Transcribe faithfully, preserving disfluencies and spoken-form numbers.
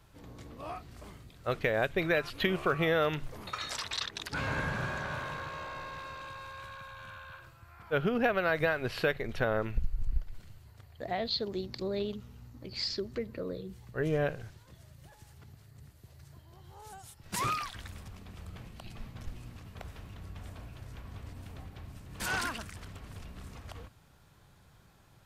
Okay, I think that's two for him. So who haven't I gotten the second time? Actually delayed. Like super delayed. Where you at?